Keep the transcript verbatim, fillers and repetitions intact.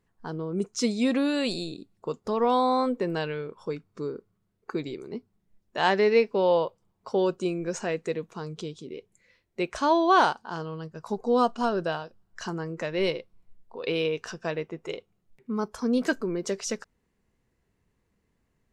あの、めっちゃゆるい、こう、トローンってなるホイップクリームね。であれでこう、コーティングされてるパンケーキで。で、顔は、あの、なんかココアパウダーかなんかで、こう、絵描かれてて。まあ、とにかくめちゃくちゃ